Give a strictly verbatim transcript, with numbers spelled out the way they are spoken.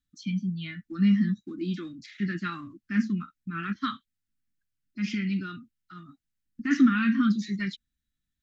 前几年国内很火的一种吃的叫甘肃麻麻辣烫，但是那个呃甘肃麻辣烫就是在